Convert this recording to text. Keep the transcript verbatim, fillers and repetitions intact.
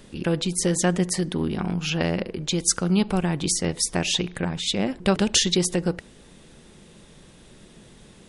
i rodzice zadecydują, że dziecko nie poradzi sobie w starszej klasie, to do trzydziestego